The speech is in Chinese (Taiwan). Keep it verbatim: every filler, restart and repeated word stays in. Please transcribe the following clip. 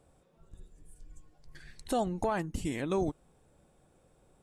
纵贯铁路